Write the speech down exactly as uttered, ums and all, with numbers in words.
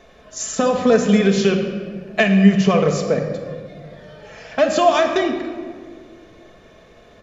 selfless leadership, and mutual respect. And so I think